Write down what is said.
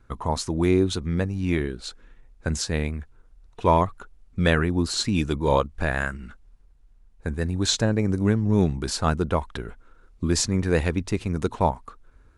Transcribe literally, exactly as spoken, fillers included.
across the waves of many years, and saying, "Clark, Mary will see the god Pan." And then he was standing in the grim room beside the doctor, listening to the heavy ticking of the clock,